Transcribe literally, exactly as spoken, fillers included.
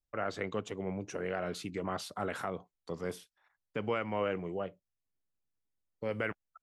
horas en coche como mucho llegar al sitio más alejado. Entonces te puedes mover muy guay. Puedes ver